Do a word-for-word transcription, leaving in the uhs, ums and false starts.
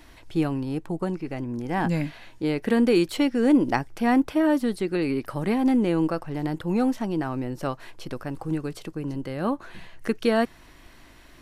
비영리 보건기관입니다. 네. 예, 그런데 이 최근 낙태한 태아 조직을 거래하는 내용과 관련한 동영상이 나오면서 지독한 곤욕을 치르고 있는데요. 급기야